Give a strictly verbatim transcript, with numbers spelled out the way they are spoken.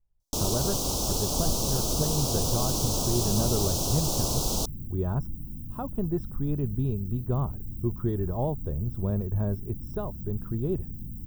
However, if the questioner claims that God can create another like himself, we ask, how can this created being be God, who created all things when it has itself been created?